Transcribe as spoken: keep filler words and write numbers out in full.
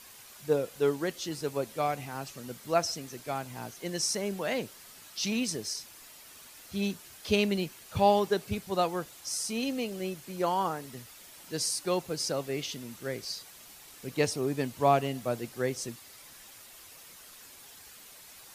the, the riches of what God has for him, the blessings that God has. In the same way, Jesus, he came and he called the people that were seemingly beyond the scope of salvation and grace. But guess what? We've been brought in by the grace of